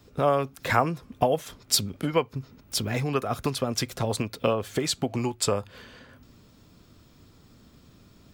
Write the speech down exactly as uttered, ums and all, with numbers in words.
äh, kann auf z- über zweihundertachtundzwanzigtausend äh, Facebook-Nutzer